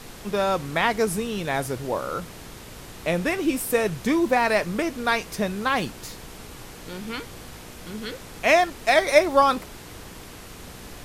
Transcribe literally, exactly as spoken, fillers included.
the magazine, as it were. And then he said, do that at midnight tonight. Mm-hmm. Mm-hmm. And Aaron